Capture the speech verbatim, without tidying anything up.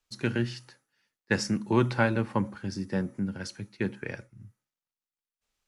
Verfassungsgericht, dessen Urteile vom Präsidenten respektiert werden.